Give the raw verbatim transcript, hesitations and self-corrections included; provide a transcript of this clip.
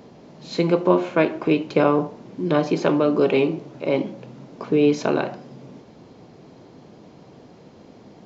Singapore Fried Kway Tiao, Nasi Sambal Goreng and Kueh Salat